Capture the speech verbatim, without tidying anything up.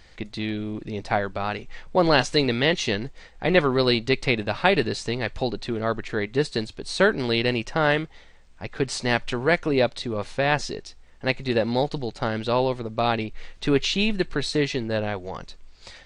could do the entire body. One last thing to mention, I never really dictated the height of this thing. I pulled it to an arbitrary distance, but certainly at any time I could snap directly up to a facet, and I could do that multiple times all over the body to achieve the precision that I want.